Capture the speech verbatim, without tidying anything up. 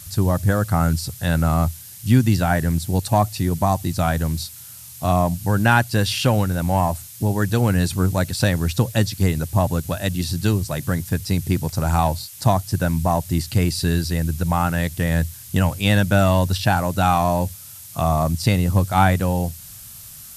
to our Paracons and uh, view these items. We'll talk to you about these items. Um, we're not just showing them off. What we're doing is we're, like I say, we're still educating the public. What Ed used to do is like bring fifteen people to the house, talk to them about these cases and the demonic and, you know, Annabelle, the Shadow Doll, um, Sandy Hook Idol,